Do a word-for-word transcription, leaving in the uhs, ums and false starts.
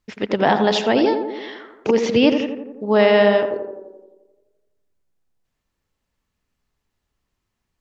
بتبقى اغلى شويه، وسرير و